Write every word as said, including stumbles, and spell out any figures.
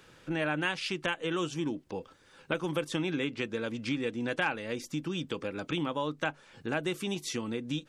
nella nascita e lo sviluppo. La conversione in legge della vigilia di Natale ha istituito per la prima volta la definizione di